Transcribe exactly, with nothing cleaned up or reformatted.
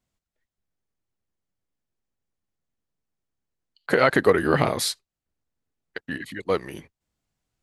Okay, I could go to your house if you if you let me.